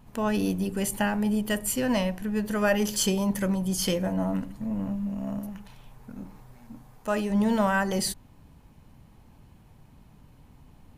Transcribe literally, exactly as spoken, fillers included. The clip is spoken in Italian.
Poi di questa meditazione proprio trovare il centro, mi dicevano. Poi ognuno ha le sue